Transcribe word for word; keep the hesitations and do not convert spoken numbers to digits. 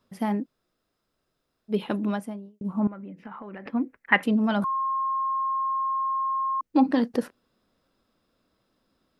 مثلًا بيحبوا مثلًا وهُم بينصحوا ولادهم، عارفين إن هُم لو ممكن الطفل